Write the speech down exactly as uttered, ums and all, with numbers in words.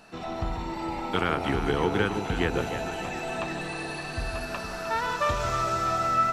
Radio Beograd jedan.